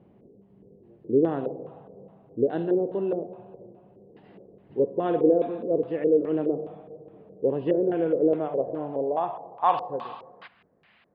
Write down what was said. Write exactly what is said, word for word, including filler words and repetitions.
لماذا؟ لأننا طلاب، والطالب لابد يرجع إلى العلماء، ورجعنا إلى العلماء رحمهم الله أرشدوا